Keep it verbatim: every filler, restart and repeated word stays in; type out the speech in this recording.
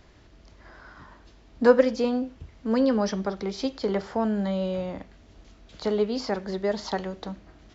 добрый день мы не можем подключить телефонный телевизор к сбер салюту